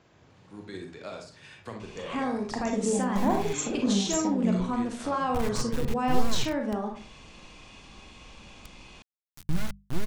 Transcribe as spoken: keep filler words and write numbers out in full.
Held by the sun, it shone upon the flowers of the wild chervil